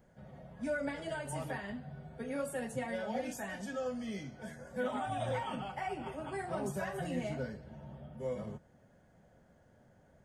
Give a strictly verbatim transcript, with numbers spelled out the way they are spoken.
You're a Man United fan, but you're also a Thierry yeah, Henry fan. You're on me. hey, hey, we're amongst family here. Today, but,